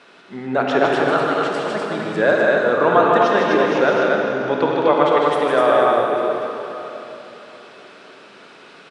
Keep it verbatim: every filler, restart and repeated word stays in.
Na czerwcu tak nie widzę. Romantyczne i owszem, bo to była właśnie historia